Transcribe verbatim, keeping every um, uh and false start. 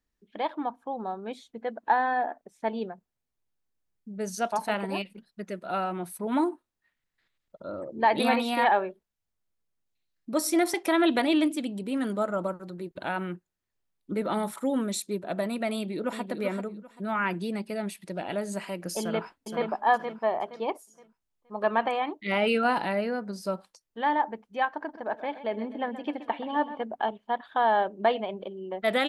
الفراخ مفرومة مش بتبقى سليمة. بالظبط صح فعلا، هي كده؟ الفراخ بتبقى مفرومة. آه، لا دي ماليش يعني فيها قوي. بصي، نفس الكلام البانيه اللي انت بتجيبيه من بره برضو بيبقى بيبقى مفروم، مش بيبقى بانيه بانيه. بيقولوا حتى بيعملوه نوع عجينة كده، مش بتبقى ألذ حاجة اللي الصراحة. بتبقى في اكياس مجمدة يعني. ايوه ايوه بالظبط. لا لا بت... دي اعتقد بتبقى فراخ، لان انت لما تيجي تفتحيها بتبقى الفرخة باينة ال... ال... ده ده